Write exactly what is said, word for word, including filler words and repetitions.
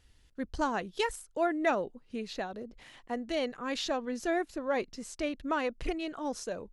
"Reply yes or no," he shouted, "and then I shall reserve the right to state my opinion also."